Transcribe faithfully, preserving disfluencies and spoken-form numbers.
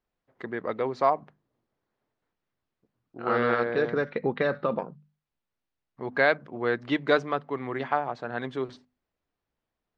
بيبقى الجو صعب. انا كده و... كده ك- وكاب طبعا. وكاب، وتجيب جزمة تكون مريحة عشان هنمشي وسط